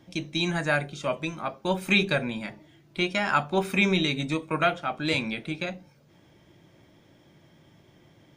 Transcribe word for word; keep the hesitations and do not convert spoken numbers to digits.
कि तीन हज़ार की शॉपिंग आपको फ्री करनी है, ठीक है। आपको फ्री मिलेगी जो प्रोडक्ट आप लेंगे, ठीक है।